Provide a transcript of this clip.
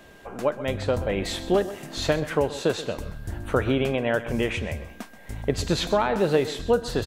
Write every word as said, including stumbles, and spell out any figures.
What makes up a split central system for heating and air conditioning? It's described as a split system